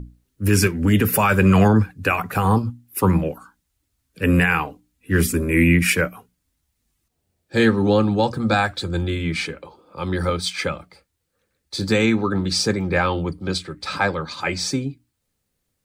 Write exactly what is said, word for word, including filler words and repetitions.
Visit we defy the norm dot com for more. And now, here's the New You Show. Hey everyone, welcome back to the New You Show. I'm your host, Chuck. Today we're going to be sitting down with Mister Tyler Heise.